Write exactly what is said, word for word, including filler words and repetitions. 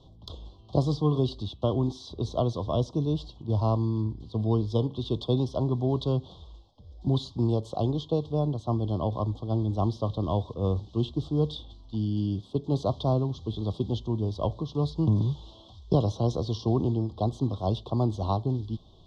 Das ist wohl richtig. Bei uns ist alles auf Eis gelegt. Wir haben sowohl sämtliche Trainingsangebote mussten jetzt eingestellt werden. Das haben wir dann auch am vergangenen Samstag dann auch äh, durchgeführt. Die Fitnessabteilung, sprich unser Fitnessstudio, ist auch geschlossen. Mhm. Ja, das heißt also schon, in dem ganzen Bereich kann man sagen, liegt